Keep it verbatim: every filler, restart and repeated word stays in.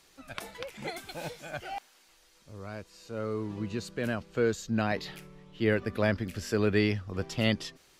All right, so we just spent our first night here at the glamping facility, or the tent.